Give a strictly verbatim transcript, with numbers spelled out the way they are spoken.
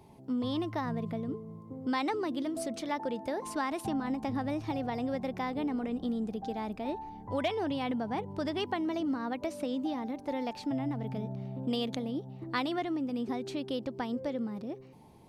மேனகா அவர்களும் மனம் மகிழும் சுற்றுலா குறித்து சுவாரஸ்யமான தகவல்களை வழங்குவதற்காக நம்முடன் இணைந்திருக்கிறார்கள். உடன் உரையாடுபவர் புதுகை பண்பலை மாவட்ட செய்தியாளர் திரு லக்ஷ்மணன் அவர்கள். நேயர்களே, அனைவரும் இந்த நிகழ்ச்சியை கேட்டு பயன்பெறுமாறு